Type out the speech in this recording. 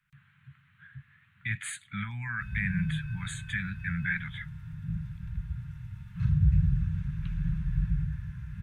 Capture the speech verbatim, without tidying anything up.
Its lower end was still embedded.